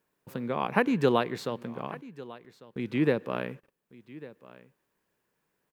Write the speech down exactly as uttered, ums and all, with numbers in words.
in God. How do you delight yourself in God? How do you delight yourself? Well, you do that by, well, you do that by